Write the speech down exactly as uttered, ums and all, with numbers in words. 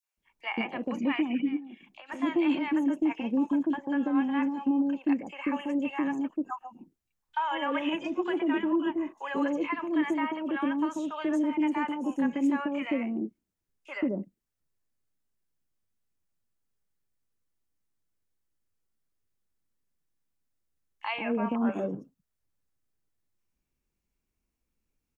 لا طب بصي معلش احنا إيه مثلا احنا مثلا في حاجات ممكن تحصل ان هو الماراثون ممكن يبقى كتير، حاولي تيجي على نفسك اه لو ما لحقتيش ممكن تعملي بكره، ولو قلتي حاجه ممكن اساعدك، ولو انا خلاص الشغل مثلا هاجي اساعدك ونكمل سوا كده يعني كده. ايوه فاهمه قصدك.